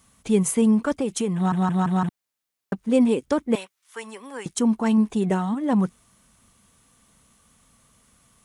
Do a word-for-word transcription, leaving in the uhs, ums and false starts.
thiền sinh có thể chuyển hòa hòa hòa hòa liên hệ tốt đẹp với những người chung quanh thì đó là một